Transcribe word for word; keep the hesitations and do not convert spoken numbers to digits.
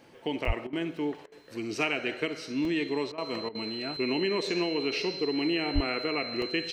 Contraargumentul, vânzarea de cărți nu e grozavă în România. În o mie nouă sute nouăzeci și opt, România mai avea la biblioteci